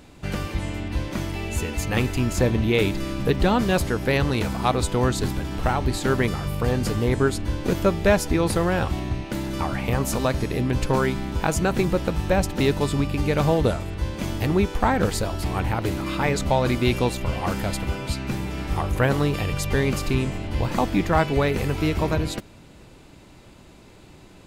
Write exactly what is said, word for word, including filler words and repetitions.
Since nineteen seventy-eight, the Don Nestor family of auto stores has been proudly serving our friends and neighbors with the best deals around. Our hand-selected inventory has nothing but the best vehicles we can get a hold of, and we pride ourselves on having the highest quality vehicles for our customers. Our friendly and experienced team will help you drive away in a vehicle that is